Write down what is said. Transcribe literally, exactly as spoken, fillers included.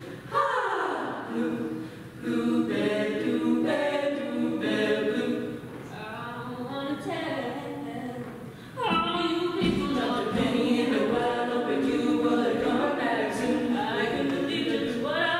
Blue, bluebird, bluebird, bluebird, blue. I don't wanna tell all you people not a penny in the world, but you will come back soon. I can believe it.